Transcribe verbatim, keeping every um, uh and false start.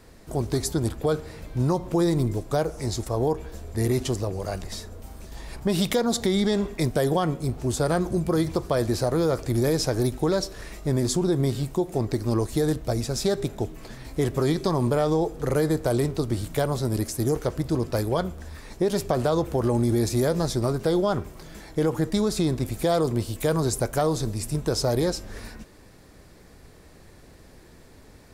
Contexto en el cual no pueden invocar en su favor derechos laborales. Mexicanos que viven en Taiwán impulsarán un proyecto para el desarrollo de actividades agrícolas en el sur de México con tecnología del país asiático. El proyecto, nombrado Red de Talentos Mexicanos en el Exterior Capítulo Taiwán, es respaldado por la Universidad Nacional de Taiwán. El objetivo es identificar a los mexicanos destacados en distintas áreas